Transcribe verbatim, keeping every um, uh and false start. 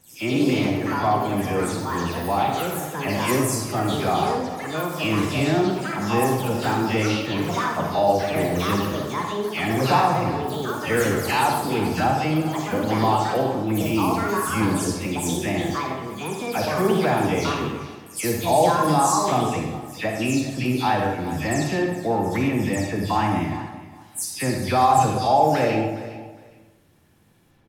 Any man who probably Joseph is life, and is the Son of God. In him lives the foundation of all transition. And without him, there is absolutely nothing that will not ultimately be used as sinking sand. A true foundation is also not something that needs to be either invented or reinvented by man, since God has already